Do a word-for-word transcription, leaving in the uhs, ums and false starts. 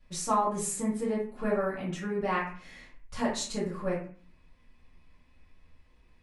saw the sensitive quiver and drew back, touched to the quick.